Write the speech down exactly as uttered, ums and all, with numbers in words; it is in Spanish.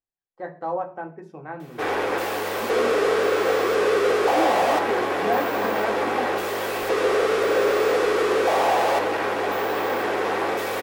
que ha estado bastante sonando.